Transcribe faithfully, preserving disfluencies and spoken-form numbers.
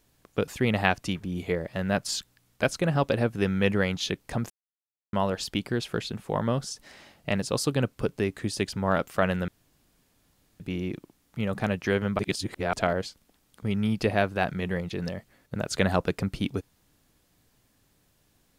about three and a half D B here, and that's that's going to help it have the mid-range to come through smaller speakers first and foremost, and it's also going to put the acoustics more up front in the be you know kind of driven by the guitars. We need to have that mid-range in there, and that's going to help it compete with